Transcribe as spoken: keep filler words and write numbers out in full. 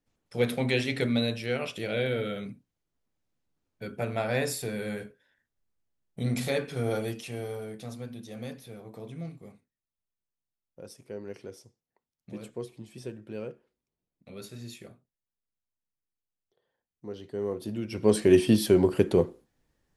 Pour être engagé comme manager, je dirais euh, euh, palmarès, euh, une crêpe euh, avec euh, quinze mètres de diamètre, euh, record du monde, quoi. Ah, c'est quand même la classe, hein. Et tu Ouais, penses qu'une fille, ça lui plairait? bon, bah, ça c'est sûr. Moi, j'ai quand même un petit doute. Je pense que les filles se moqueraient de toi.